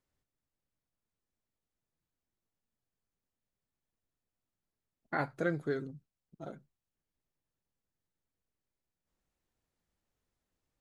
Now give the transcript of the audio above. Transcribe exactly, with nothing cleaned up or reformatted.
Ah, tranquilo. Ah,